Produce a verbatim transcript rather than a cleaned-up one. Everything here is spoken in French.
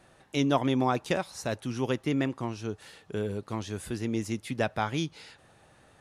énormément à cœur. Ça a toujours été, même quand je, euh, quand je faisais mes études à Paris,